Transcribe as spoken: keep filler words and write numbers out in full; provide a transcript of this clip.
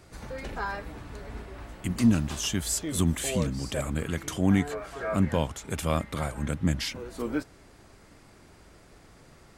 Im Innern des Schiffs summt viel moderne Elektronik, an Bord etwa dreihundert Menschen.